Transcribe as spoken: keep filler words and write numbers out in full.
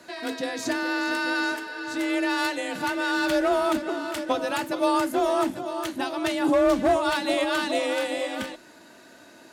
نکشم شیر علی خم برو قدرت بازو نغمه هو هو علی علی